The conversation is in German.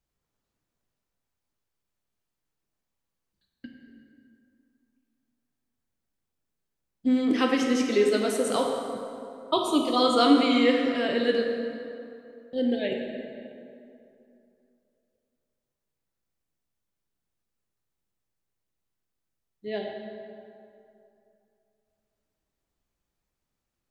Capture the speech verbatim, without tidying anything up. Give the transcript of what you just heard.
Hm, habe ich nicht gelesen, aber ist das auch auch so grausam wie, äh, A Little äh, nein. Ja.